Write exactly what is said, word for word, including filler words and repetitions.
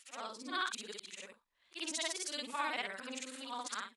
Well, it's not too good to be true. Even such is good and far better coming true to me all the time.